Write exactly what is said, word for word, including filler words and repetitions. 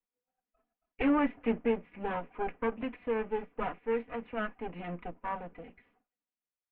It was Tipit's love for public service that first attracted him to politics.